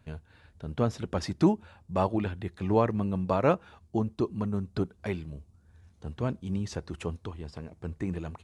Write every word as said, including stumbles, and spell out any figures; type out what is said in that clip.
Ya. Tuan-tuan, selepas itu barulah dia keluar mengembara untuk menuntut ilmu. Tuan-tuan, ini satu contoh yang sangat penting dalam